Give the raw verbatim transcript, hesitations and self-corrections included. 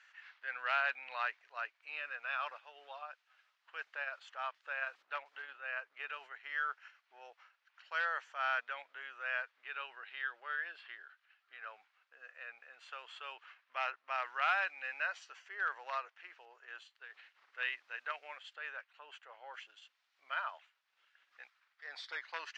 than riding like like in and out a whole lot. Quit that, stop that, don't do that, get over here. Well, clarify, don't do that, get over here. Where is here? You know, and and so so by by riding, and that's the fear of a lot of people, is they they they don't want to stay that close to a horse's mouth and and stay close